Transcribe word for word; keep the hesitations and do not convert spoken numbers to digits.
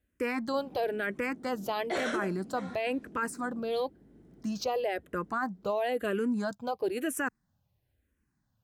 ते दोन तरणाटे त्या जाणटे बायलेचो बँक पासवर्ड मेळोवंक तिच्या लॅपटॉपांत दोळे घालून यत्न करीत आसात.